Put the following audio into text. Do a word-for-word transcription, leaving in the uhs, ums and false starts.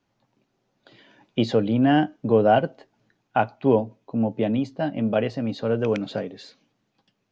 Isolina Godard actuó como pianista en varias emisoras de Buenos Aires.